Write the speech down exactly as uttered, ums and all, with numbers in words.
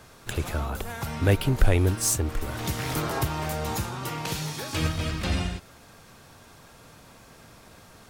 Card, making payments simpler.